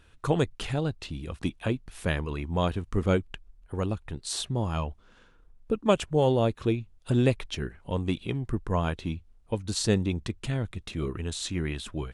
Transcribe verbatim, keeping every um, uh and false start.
comicality of the ape family might have provoked a reluctant smile, but much more likely a lecture on the impropriety of descending to caricature in a serious work.